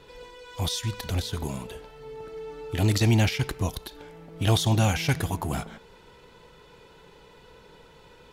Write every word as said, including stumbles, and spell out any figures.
Ensuite, dans la seconde, il en examina chaque porte, il en sonda chaque recoin.